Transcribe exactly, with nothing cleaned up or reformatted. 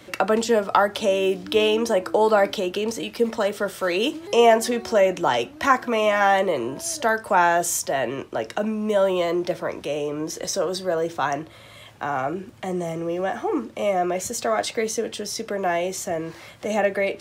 a bunch of arcade games, like old arcade games that you can play for free. And so we played like Pac-Man and Star Quest and like a million different games. So it was really fun. Um, and then we went home and my sister watched Gracie, which was super nice, and they had a great